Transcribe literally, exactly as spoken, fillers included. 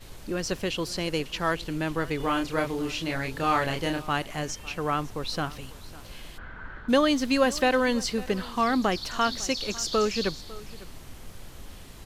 U S officials say they've charged a member of Iran's Revolutionary Guard identified as Shahrampur Safi. Millions of U S veterans who've been harmed by toxic exposure to